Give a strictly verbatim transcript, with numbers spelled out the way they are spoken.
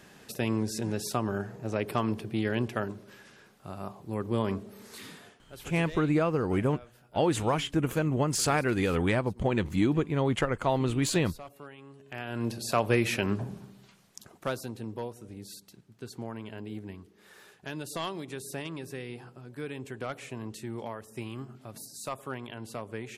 things in this summer as I come to be your intern, uh, Lord willing. Camp or the other. We don't always rush to defend one side or the other. We have a point of view, but, you know, we try to call them as we see them. Suffering and salvation present in both of these this morning and evening. And the song we just sang is a, a good introduction into our theme of suffering and salvation.